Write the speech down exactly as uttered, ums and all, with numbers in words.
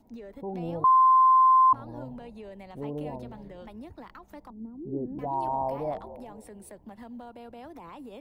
Dừa thịt béo. Món hương bơ dừa này là phải kêu cho bằng được. Mà nhất là ốc phải còn nóng. Nóng như một cái là ốc giòn sừng sực mà thơm bơ béo béo đã dễ